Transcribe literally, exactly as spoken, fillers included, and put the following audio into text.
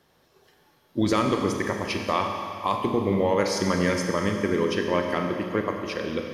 Usando queste capacità, Atomo può muoversi in maniera estremamente veloce cavalcando piccole particelle.